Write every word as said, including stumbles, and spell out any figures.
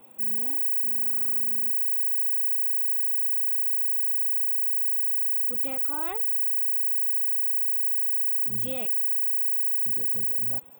പിന്നെ পুতেকৰ জীয়েক পুতেকৰ জীয়েক